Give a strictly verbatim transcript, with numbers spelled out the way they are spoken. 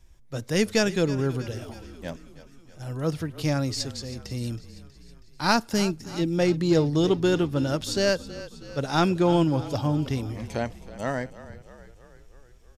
But they've got to go to Riverdale. Yep. Uh, Rutherford County six A team. I think it may be a little bit of an upset, but I'm going with the home team here. Okay. All right.